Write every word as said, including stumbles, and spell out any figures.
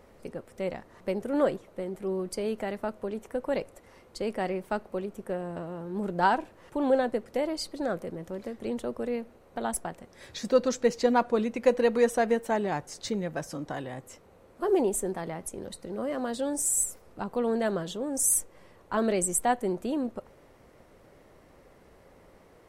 Adică puterea pentru noi, pentru cei care fac politică corect. Cei care fac politică murdar pun mâna pe putere și prin alte metode, prin jocuri pe la spate. Și totuși pe scena politică trebuie să aveți aliați. Cine vă sunt aliați? Oamenii sunt aliații noștri. Noi am ajuns acolo unde am ajuns, am rezistat în timp.